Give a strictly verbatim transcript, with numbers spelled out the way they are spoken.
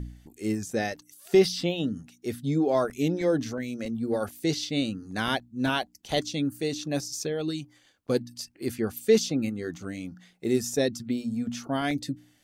is that fishing, if you are in your dream and you are fishing, not not catching fish necessarily, but if you're fishing in your dream, it is said to be you trying to